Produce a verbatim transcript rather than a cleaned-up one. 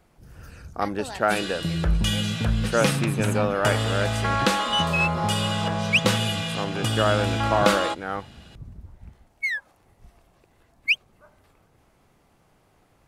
I'm just trying to trust he's gonna go the right direction. So I'm just driving the car right now.